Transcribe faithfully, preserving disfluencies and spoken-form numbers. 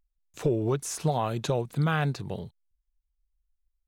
forward slide of the mandible.